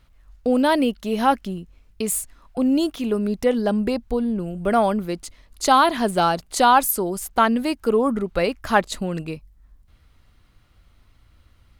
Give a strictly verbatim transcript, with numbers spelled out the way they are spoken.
ਉਨ੍ਹਾਂ ਨੇ ਕਿਹਾ ਕਿ ਇਸ ਉੱਨੀ ਕਿਲੋਮੀਟਰ ਲੰਬੇ ਪੁਲ ਨੂੰ ਬਣਾਉਣ ਵਿੱਚ ਚਾਰ ਹਜ਼ਾਰ ਚਾਰ ਸੌ ਸਤੱਨਵੇ ਕਰੋੜ ਰੁਪਏ ਖਰਚ ਹੋਣਗੇ।